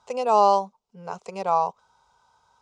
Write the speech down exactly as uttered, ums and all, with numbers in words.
Nothing at all. Nothing at all.